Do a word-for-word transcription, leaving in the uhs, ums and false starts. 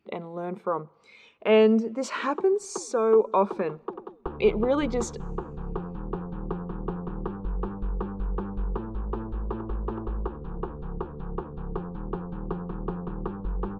and learn from. And this happens so often. It really just